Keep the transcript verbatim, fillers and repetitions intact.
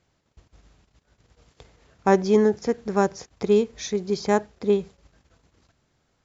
одиннадцать двадцать три шестьдесят три